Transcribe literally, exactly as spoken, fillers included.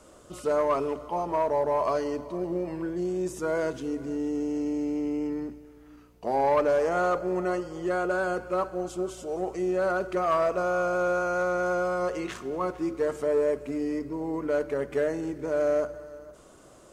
وَالْقَمَرَ رَأَيْتُهُمْ لِي سَاجِدِينَ قَالَ يَا بُنَيَّ لَا تَقْصُصْ رُؤْيَاكَ عَلَىٰ إِخْوَتِكَ فَيَكِيدُوا لَكَ كَيْدًا